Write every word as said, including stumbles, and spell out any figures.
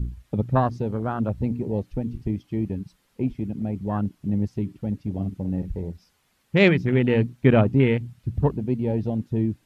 of a class of around, I think it was, twenty-two students. Each student made one and then received twenty-one from their peers. Here it's a really a good idea to put the videos onto